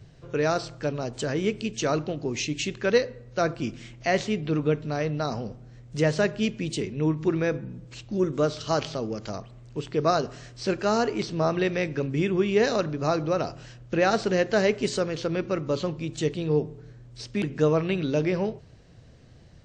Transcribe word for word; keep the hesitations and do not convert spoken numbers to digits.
प्रयास करना चाहिए कि चालकों को शिक्षित करे ताकि ऐसी दुर्घटनाएं ना हो, जैसा कि पीछे नूरपुर में स्कूल बस हादसा हुआ था। उसके बाद सरकार इस मामले में गंभीर हुई है और विभाग द्वारा प्रयास रहता है कि समय समय पर बसों की चेकिंग हो, स्पीड गवर्निंग लगे हों